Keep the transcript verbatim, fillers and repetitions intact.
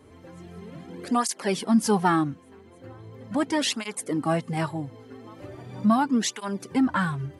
Knusprig und so warm. Butter schmilzt in goldener Ruh. Morgenstund im Arm.